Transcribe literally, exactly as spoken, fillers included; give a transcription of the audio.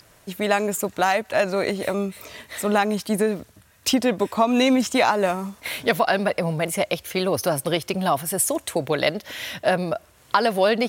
Wie lange es so bleibt, also ich, ähm, solange ich diese Titel bekomme, nehme ich die alle. Ja, vor allem, weil im Moment ist ja echt viel los. Du hast einen richtigen Lauf. Es ist so turbulent. Ähm, alle wollen dich.